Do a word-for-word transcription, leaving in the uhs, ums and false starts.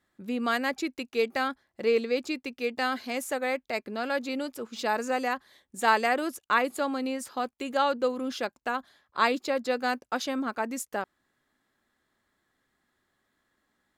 विमानाची तिकेटां, रेल्वेची तिकेटां हें सगळें टॅक्नोलॉजीनूच हुशार जाल्या जाल्यारूच आयचो मनीस हो तिगाव दवरूं शकता आयच्या जगांत अशें म्हाका दिसता.